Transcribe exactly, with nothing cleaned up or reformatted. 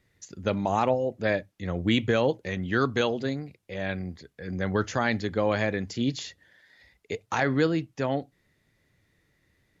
the model that, you know, we built and you're building and and then we're trying to go ahead and teach, it, I really don't